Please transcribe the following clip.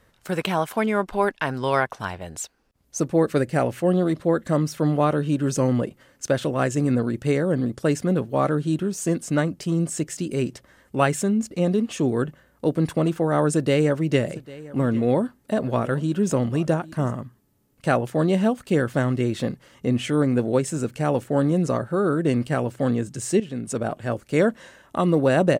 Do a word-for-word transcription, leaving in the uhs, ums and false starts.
For the California Report, I'm Laura Clivens. Support for the California Report comes from Water Heaters Only, specializing in the repair and replacement of water heaters since nineteen sixty-eight. Licensed and insured, open twenty-four hours a day every day. Learn more at water heaters only dot com. California Healthcare Foundation, ensuring the voices of Californians are heard in California's decisions about healthcare, on the web at